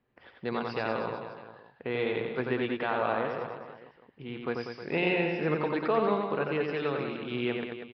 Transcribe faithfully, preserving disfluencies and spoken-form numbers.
demasiado eh, pues dedicado a eso. Y pues eh, se me complicó, ¿no? Por así decirlo, y, y em-